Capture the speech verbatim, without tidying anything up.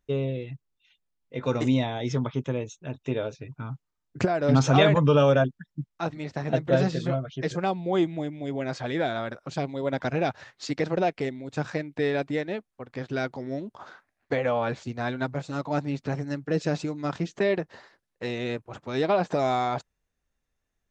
eh, economía, hice un magíster al al tiro, así, ¿no? Claro, Que no es- a salía al ver, mundo laboral administración de hasta empresas es, terminar el es magíster. una muy, muy, muy buena salida, la verdad. O sea, es muy buena carrera. Sí que es verdad que mucha gente la tiene porque es la común, pero al final una persona con administración de empresas y un magíster, eh, pues puede llegar hasta